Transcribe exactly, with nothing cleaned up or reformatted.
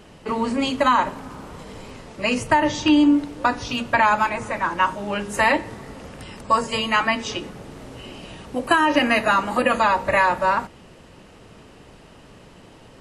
Různý tvar. Nejstarším patří práva nesená na hůlce, později na meči. Ukážeme vám hodová práva,